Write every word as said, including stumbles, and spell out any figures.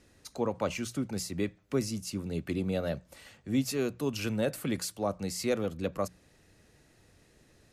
скоро почувствует на себе позитивные перемены. Ведь тот же Netflix, платный сервер для просмотра